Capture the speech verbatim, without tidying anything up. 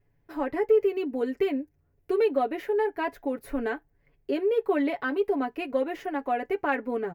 হঠাৎই তিনি বলতেন, তুমি গবেষণার কাজ করছ না, এমনি করলে আমি তোমাকে গবেষণা করাতে পারব না।